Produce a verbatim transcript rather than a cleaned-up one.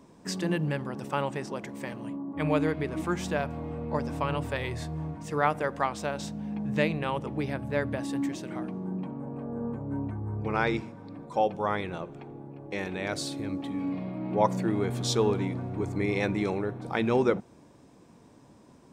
extended member of the Final Phase Electric family. And whether it be the first step or the final phase, throughout their process, they know that we have their best interests at heart. When I call Brian up and ask him to walk through a facility with me and the owner, I know that